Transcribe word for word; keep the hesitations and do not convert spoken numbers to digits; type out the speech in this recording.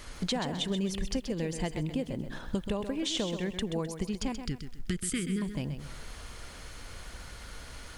The judge, when these particulars had been given, looked over his shoulder towards the detective, but said nothing.